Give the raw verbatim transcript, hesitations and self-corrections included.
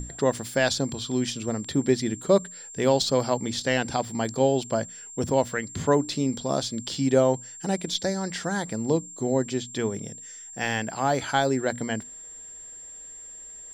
Draw for fast, simple solutions when I'm too busy to cook. They also help me stay on top of my goals by with offering Protein Plus and Keto, and I can stay on track and look gorgeous doing it. And I highly recommend